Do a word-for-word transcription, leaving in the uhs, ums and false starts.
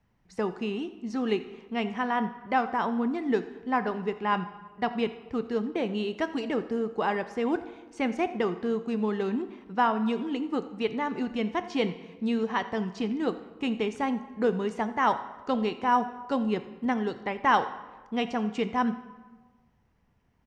Dầu khí, du lịch, ngành Hà Lan đào tạo nguồn nhân lực, lao động việc làm. Đặc biệt, Thủ tướng đề nghị các quỹ đầu tư của Ả Rập Xê Út xem xét đầu tư quy mô lớn vào những lĩnh vực Việt Nam ưu tiên phát triển như hạ tầng chiến lược, kinh tế xanh, đổi mới sáng tạo, công nghệ cao, công nghiệp, năng lượng tái tạo. Ngay trong chuyến thăm,